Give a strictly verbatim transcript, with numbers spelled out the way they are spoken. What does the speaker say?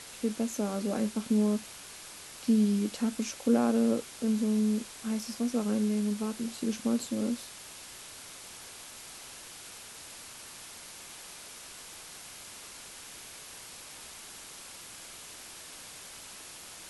viel besser. Also, einfach nur die Tafel Schokolade in so 'n heißes Wasser reinlegen und warten, bis sie geschmolzen ist.